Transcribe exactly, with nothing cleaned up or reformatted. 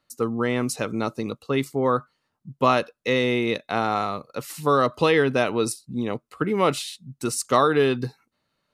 The Rams have nothing to play for, but a uh, for a player that was, you know, pretty much discarded